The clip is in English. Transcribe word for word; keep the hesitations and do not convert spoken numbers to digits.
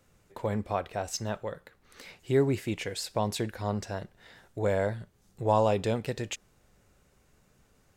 Bitcoin Podcast Network. Here we feature sponsored content where, while I don't get to